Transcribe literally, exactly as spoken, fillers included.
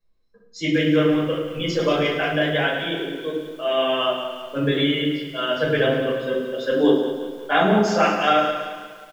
si penjual motor ini sebagai tanda jadi untuk uh, membeli uh, sepeda motor tersebut. Namun saat